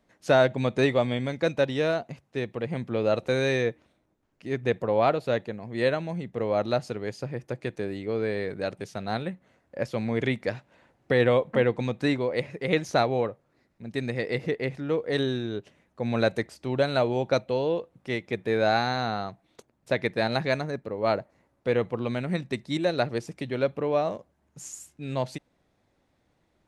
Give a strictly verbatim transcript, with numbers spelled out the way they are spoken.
O sea, como te digo, a mí me encantaría, este, por ejemplo, darte de, que- de probar, o sea, que nos viéramos y probar las cervezas estas que te digo de, de artesanales. Eh, son muy ricas. Pero, pero como te digo, es, es el sabor, ¿me entiendes? Es, es- es lo, el, como la textura en la boca, todo que, que te da, o sea, que te dan las ganas de probar. Pero por lo menos el tequila, las veces que yo lo he probado, s- no